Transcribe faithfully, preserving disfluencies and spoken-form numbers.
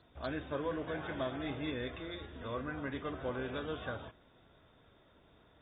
आणि सर्व लोकांची मागणी ही आहे की गव्हर्नमेंट मेडिकल कॉलेजला जर शासन